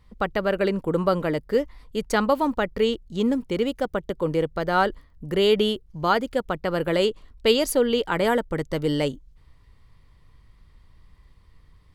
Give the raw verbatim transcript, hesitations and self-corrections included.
பட்டவர்களின் குடும்பங்களுக்கு இச்சம்பவம் பற்றி இன்னும் தெரிவிக்கப்பட்டுக் கொண்டிருப்பதால், கிரேடி பாதிக்கப்பட்டவர்களை பெயர் சொல்லி அடையாளப்படுத்தவில்லை.